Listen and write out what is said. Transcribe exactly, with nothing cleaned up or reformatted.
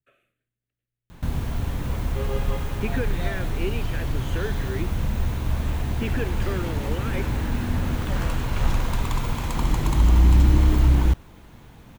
He couldn't have any type of surgery. He couldn't turn on a light.